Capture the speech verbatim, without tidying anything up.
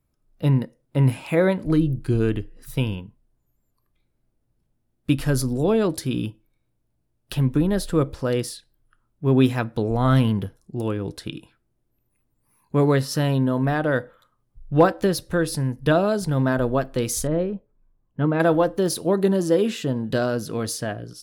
an inherently good thing. Because loyalty can bring us to a place where we have blind loyalty. Where we're saying no matter what this person does, no matter what they say, no matter what this organization does or says,